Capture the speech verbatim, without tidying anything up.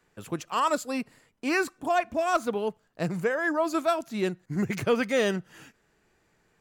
which honestly is quite plausible and very Rooseveltian because, again,